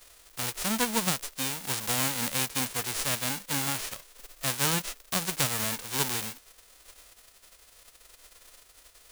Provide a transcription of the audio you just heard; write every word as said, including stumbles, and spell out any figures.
Alexander Głowacki was born in eighteen forty-seven in Maszów, a village of the government of Lublin.